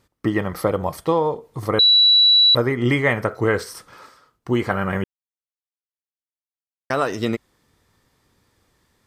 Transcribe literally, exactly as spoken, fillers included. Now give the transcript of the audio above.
πήγαινε φέρε μου αυτό, βρε. Δηλαδή λίγα είναι τα quest που είχαν ένα. Καλά, γενικά.